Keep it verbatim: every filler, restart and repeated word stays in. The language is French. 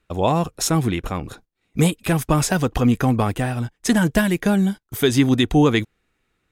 avoir sans vous les prendre. Mais quand vous pensez à votre premier compte bancaire, tu sais, dans le temps à l'école, là, vous faisiez vos dépôts avec